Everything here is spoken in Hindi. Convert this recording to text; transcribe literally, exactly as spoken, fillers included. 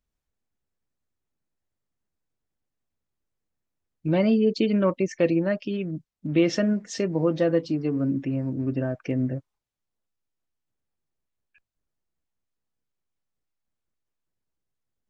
मैंने ये चीज नोटिस करी ना कि बेसन से बहुत ज्यादा चीजें बनती हैं गुजरात के अंदर।